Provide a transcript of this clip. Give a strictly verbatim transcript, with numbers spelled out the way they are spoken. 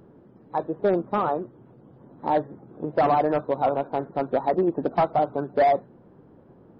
At the same time, as inshallah, I don't know if we'll have enough time to come to a hadith, the Prophet said,